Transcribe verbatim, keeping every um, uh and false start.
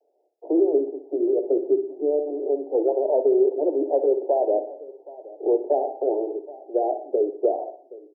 Treating latency if they could pin into one of other one of the other products or platforms that they sell.